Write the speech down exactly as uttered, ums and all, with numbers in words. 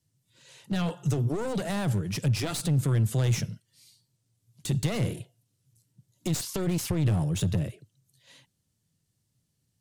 Now, the world average, adjusting for inflation, today is thirty-three dollars a day.